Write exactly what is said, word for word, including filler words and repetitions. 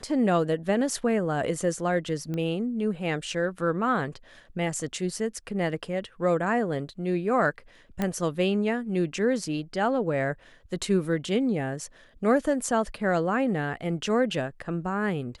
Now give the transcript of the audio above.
to know that Venezuela is as large as Maine, New Hampshire, Vermont, Massachusetts, Connecticut, Rhode Island, New York, Pennsylvania, New Jersey, Delaware, the two Virginias, North and South Carolina, and Georgia combined.